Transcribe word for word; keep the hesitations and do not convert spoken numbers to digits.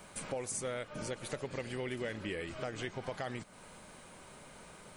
w Polsce z jakąś taką prawdziwą ligą N B A, także i chłopakami.